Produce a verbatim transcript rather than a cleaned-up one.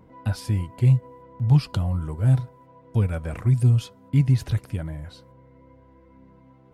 Así que busca un lugar fuera de ruidos y distracciones.